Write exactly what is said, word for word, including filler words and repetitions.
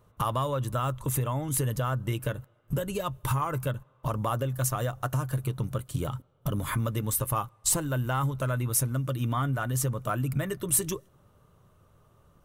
आबाओ अजदाद को फिरौन से निजात देकर, दरिया फाड़ कर और बादल का साया अता करके तुम पर किया। और मोहम्मद मुस्तफ़ा सल्लल्लाहु अलैहि वसल्लम पर ईमान लाने से मुताल्लिक मैंने तुमसे जो